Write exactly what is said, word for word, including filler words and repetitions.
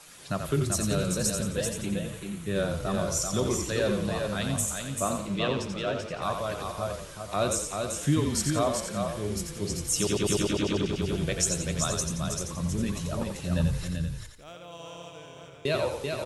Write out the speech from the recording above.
knapp fünfzehn Jahre Invest im Westteam, der damals Global Player Nummer eins Bank im Währungsbereich gearbeitet hat, als, als Führungskraft in Führungsposition wechseln die meisten unserer Community auch kennen. Der auch, der auch